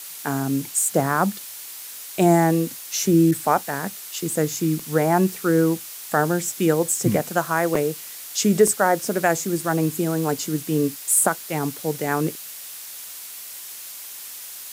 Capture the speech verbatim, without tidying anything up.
um, stabbed, and she fought back. She says she ran through farmers' fields to mm. get to the highway. She described sort of as she was running, feeling like she was being sucked down, pulled down.